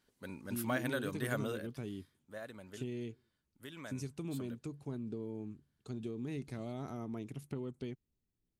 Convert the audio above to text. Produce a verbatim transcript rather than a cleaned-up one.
Men, men for mig handler det om det her med, at, hvad er det, man vil? Vil man, en cierto momento, cuando, cuando yo me dedicaba a Minecraft P V P,